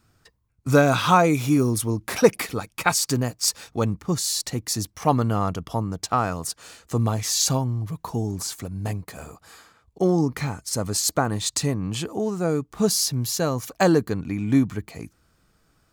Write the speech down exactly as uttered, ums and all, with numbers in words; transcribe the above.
Their high heels will click like castanets when Puss takes his promenade upon the tiles, for my song recalls flamenco. All cats have a Spanish tinge, although Puss himself elegantly lubricates